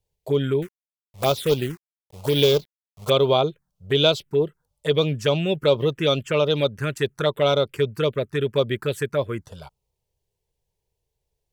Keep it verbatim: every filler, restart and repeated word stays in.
କୁଲୁ, ବାସୋଲି, ଗୁଲେର, ଗରୱାଲ, ବିଲାସପୁର ଏବଂ ଜମ୍ମୁ ପ୍ରଭୃତି ଅଞ୍ଚଳରେ ମଧ୍ୟ ଚିତ୍ରକଳାର କ୍ଷୁଦ୍ର ପ୍ରତିରୂପ ବିକଶିତ ହୋଇଥିଲା ।